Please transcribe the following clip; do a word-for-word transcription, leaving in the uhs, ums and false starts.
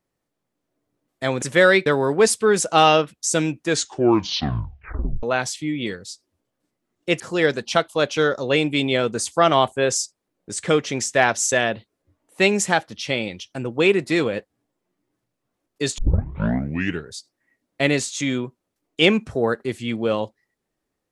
And it's very, there were whispers of some discord the last few years. It's clear that Chuck Fletcher, Alain Vigneault, this front office, this coaching staff said, things have to change. And the way to do it is to leaders and is to import, if you will,